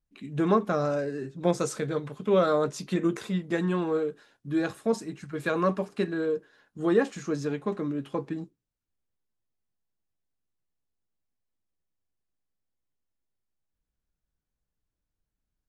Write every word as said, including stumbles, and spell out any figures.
Demain, t'as... Bon, ça serait bien pour toi, un ticket loterie gagnant euh, de Air France et tu peux faire n'importe quel euh, voyage. Tu choisirais quoi comme les trois pays?